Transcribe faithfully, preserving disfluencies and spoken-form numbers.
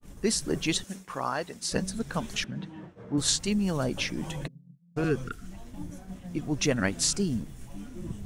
This legitimate pride and sense of accomplishment will stimulate you to go further. It will generate steam,